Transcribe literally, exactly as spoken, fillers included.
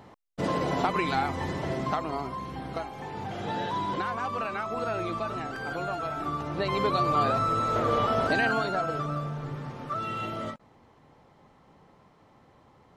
சாப்பிடுறீங்களா? சாப்பிடுங்க. நான் சாப்பிட்றேன், நான் கொடுக்குறேன், நீங்க உட்காருங்க. நான் சொல்றேன் உட்காருங்க. இல்லை இங்கே போய் உட்காந்துங்க. என்ன வேணுமோ சாப்பிடுங்க.